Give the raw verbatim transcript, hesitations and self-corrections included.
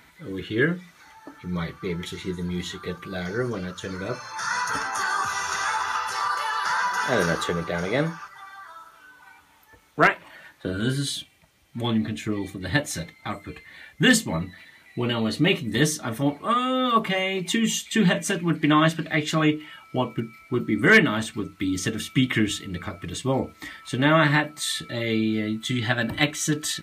over here. You might be able to hear the music get louder when I turn it up. And then I turn it down again. Right, so this is volume control for the headset output. This one, when I was making this, I thought, oh, okay, two, two headsets would be nice, but actually what would, would be very nice would be a set of speakers in the cockpit as well. So now I had a, to have an exit